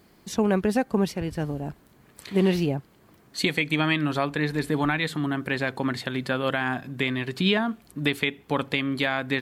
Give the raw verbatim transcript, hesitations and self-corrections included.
Sou una empresa comercialitzadora d'energia. Sí, efectivament, nosaltres des de Bonària som una empresa comercialitzadora d'energia. De fet, portem ja des